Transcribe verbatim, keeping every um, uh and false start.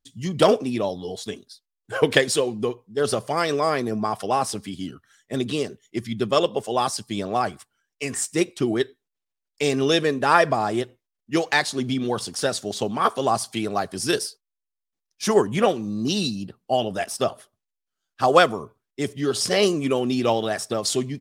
you don't need all those things. Okay, so the, there's a fine line in my philosophy here. And again, if you develop a philosophy in life and stick to it and live and die by it, you'll actually be more successful. So my philosophy in life is this. Sure, you don't need all of that stuff. However, if you're saying you don't need all of that stuff so you